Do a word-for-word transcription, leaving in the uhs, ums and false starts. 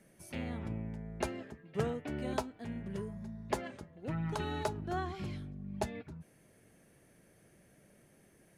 Broken and blue, walking by.